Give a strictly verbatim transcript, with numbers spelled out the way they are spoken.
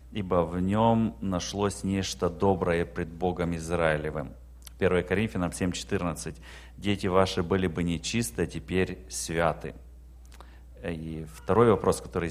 ибо в нем нашлось нечто доброе пред Богом Израилевым». первое Коринфянам семь четырнадцать. «Дети ваши были бы нечисты, а теперь святы». И второй вопрос, который